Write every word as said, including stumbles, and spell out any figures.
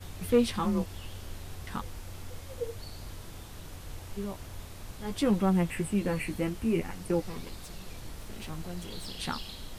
非常容易长肌肉。那这种状态持续一段时间，必然就会减伤关节损伤。